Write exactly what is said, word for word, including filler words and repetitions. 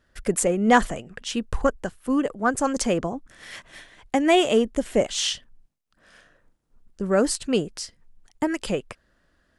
could say nothing, but she put the food at once on the table, and they ate the fish, the roast meat, and the cake.